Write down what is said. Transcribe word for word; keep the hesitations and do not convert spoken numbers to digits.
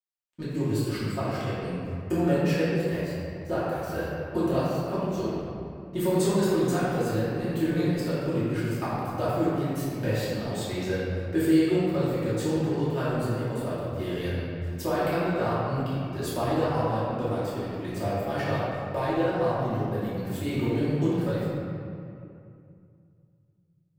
Mit juristischen Fallstricken. Im Moment stecke ich fest, sagt Gasse. Und das kommt so. Die Funktion des Polizeipräsidenten in Thüringen ist ein politisches Amt. Dafür gilt die besten Auslese. Befähigung, Qualifikation, Beurteilung sind die Auswahlkriterien. Zwei Kandidaten gibt es. Beide arbeiten bereits für die Polizei im Freistaat. Beide haben die notwendigen Befähigungen und Qualifikationen.